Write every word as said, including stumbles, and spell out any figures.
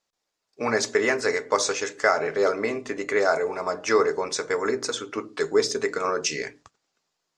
Un'esperienza che possa cercare realmente di creare una maggiore consapevolezza su tutte queste tecnologie.